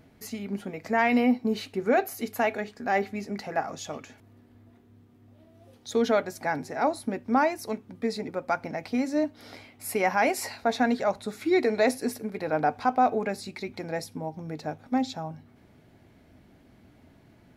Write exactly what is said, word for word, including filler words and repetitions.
Sie eben so eine kleine, nicht gewürzt. Ich zeige euch gleich, wie es im Teller ausschaut. So schaut das Ganze aus mit Mais und ein bisschen überbackener Käse. Sehr heiß, wahrscheinlich auch zu viel. Den Rest isst entweder dann der Papa oder sie kriegt den Rest morgen Mittag. Mal schauen.